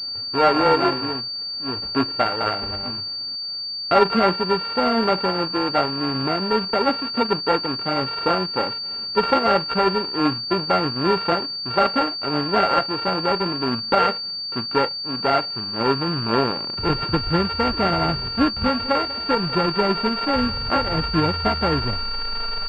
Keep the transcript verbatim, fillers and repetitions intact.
Yeah, yeah, yeah, yeah. Big fat lie. Okay, so the song that's going to be about new members, but let's just take a break and play a song first. The song I've chosen is Big Bang's new song, Zaka, and then right after the song we're going to be back to get you guys to know them more. It's the Princess Hour with Princess from J J C C on S B S Pop Asia.